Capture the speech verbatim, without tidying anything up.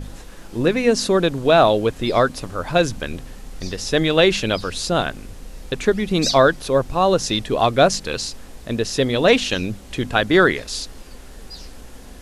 Livia sorted well with the arts of her husband in dissimulation of her son, attributing arts or policy to Augustus and dissimulation to Tiberius.